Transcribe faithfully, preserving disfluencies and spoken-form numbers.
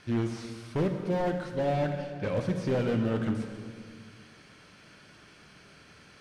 Hier ist Football Quark, der offizielle American